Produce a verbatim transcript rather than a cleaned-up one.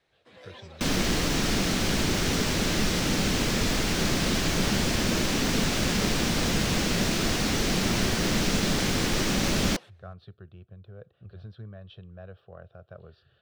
Gone super deep into it. Okay. But since we mentioned metaphor, I thought that was